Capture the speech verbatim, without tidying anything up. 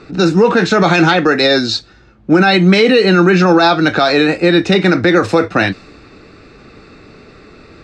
The real quick story behind Hybrid is when I made it in original Ravnica, it, it had taken a bigger footprint.